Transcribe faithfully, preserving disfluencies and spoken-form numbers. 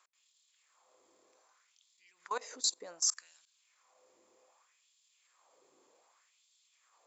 любовь успенская